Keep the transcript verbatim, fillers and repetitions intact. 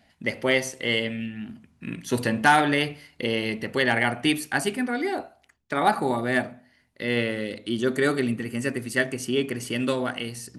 Después, eh, sustentable, eh, te puede largar tips. Así que en realidad, trabajo va a haber. Eh, y yo creo que la inteligencia artificial que sigue creciendo va- es,